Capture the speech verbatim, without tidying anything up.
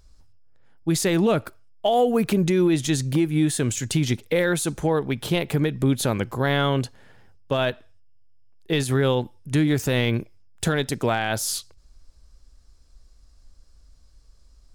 We say, look, all we can do is just give you some strategic air support. We can't commit boots on the ground, but Israel, do your thing, turn it to glass.